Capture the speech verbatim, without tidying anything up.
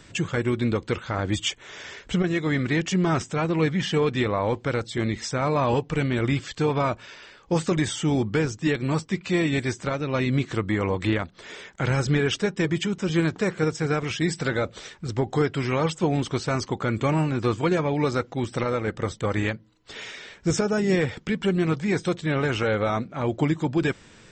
Čuhajrudin doktor Havić. Prema njegovim riječima stradalo je više odjela, operacionih sala, opreme, liftova. Ostali su bez dijagnostike jer je stradala i mikrobiologija. Razmjere štete bit će utvrđene tek kada se završi istraga, zbog koje tužilaštvo Unsko-Sanskog kantona ne dozvoljava ulazak u stradale prostorije. Za sada je pripremljeno dvije stotine ležajeva, a ukoliko bude